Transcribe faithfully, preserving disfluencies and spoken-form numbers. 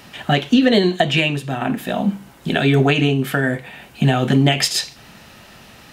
Like, even in a James Bond film, you know, you're waiting for, you know, the next